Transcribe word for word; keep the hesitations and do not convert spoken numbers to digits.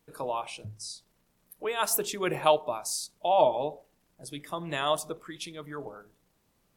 the Colossians. We ask that you would help us all as we come now to the preaching of your word.